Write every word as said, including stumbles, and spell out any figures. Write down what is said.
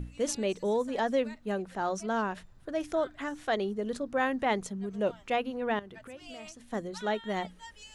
This made all the other young fowls laugh, for they thought how funny the little brown bantam would look dragging around a great mess of feathers like that.